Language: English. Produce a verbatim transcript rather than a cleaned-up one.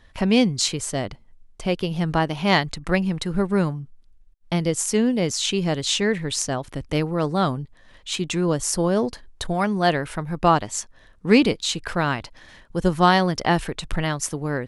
"Come in," she said, taking him by the hand to bring him to her room. And as soon as she had assured herself that they were alone, she drew a soiled, torn letter from her bodice. "Read it," she cried, with a violent effort to pronounce the words.